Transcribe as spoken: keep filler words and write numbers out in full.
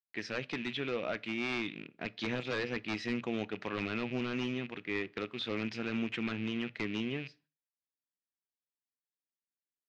Que sabes que el dicho lo, aquí, aquí es al revés, aquí dicen como que por lo menos una niña, porque creo que usualmente salen mucho más niños que niñas.